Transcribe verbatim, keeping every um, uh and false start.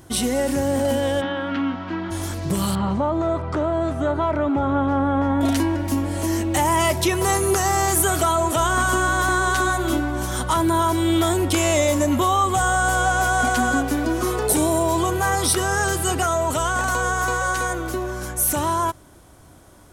Жерім балалық қызық арман, әкемнің ізі қалған, анамның келін болып, қолымнан жүзік алған.